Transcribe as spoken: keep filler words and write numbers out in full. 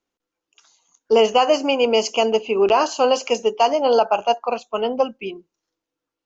Les dades mínimes que han de figurar són les que es detallen en l'apartat corresponent del P I N.